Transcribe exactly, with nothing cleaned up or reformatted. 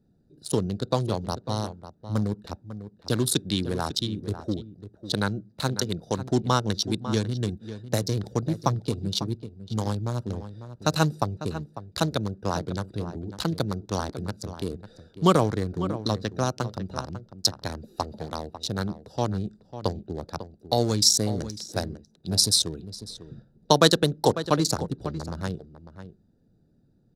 ส่วนหนึ่งก็ต้องยอมรับว่ามนุษย์ครับจะรู้สึกดีเวลาที่ได้พูดฉะนั้นท่านจะเห็นคนพูดมากในชีวิตเยอะนิดหนึ่งแต่จะเห็นคนที่ฟังเก่งในชีวิตน้อยมากเลยถ้าท่านฟังเก่งท่านกำลังกลายเป็นนักเรียนรู้ท่านกำลังกลายเป็นนักสังเกตเมื่อเราเรียนรู้เราจะกล้าตั้งคำถามจากการฟังของเราฉะนั้นข้อนี้ตรงตัวครับ always say less than necessary ต่อไปจะเป็นกฎข้อที่สามที่ผมนำมาให้